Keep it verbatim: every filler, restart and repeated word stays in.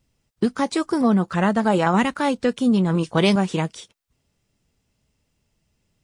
羽化直後の体が柔らかい時にのみこれが開き、